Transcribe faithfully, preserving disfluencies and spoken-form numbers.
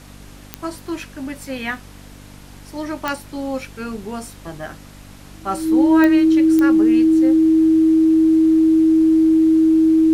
Пастушка бытия. Служу пастушкой у Господа, пасовичек событий.